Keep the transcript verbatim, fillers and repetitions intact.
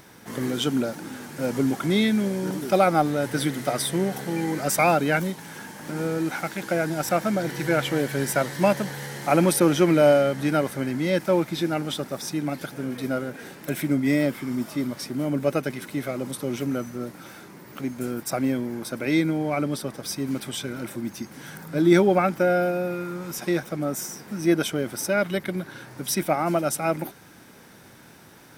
الجملة بالمكنين وطلعنا على التزويد بتاع السوق والأسعار. يعني الحقيقة يعني أسعار ثم ارتفاع شوية في سعر الطماطم على مستوى الجملة بدينار وثمانمائة، تو كي جينا على مستوى التفصيل مع تخدم بدينار ألفين ومئة ألفين ومئتين ماكسيموم. البطاطا كيف كيف على مستوى الجملة قريب تسعمائة وسبعين وعلى مستوى التفصيل ما تفوتش ألف ومئتين، اللي هو معناتها صحيح ثم زيادة شوية في السعر، لكن بصفة عامة الأسعار